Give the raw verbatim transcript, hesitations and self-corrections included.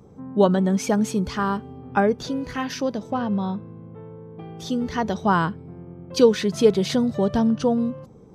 我们能相信他而听他说的话吗？听他的话，就是借着生活当中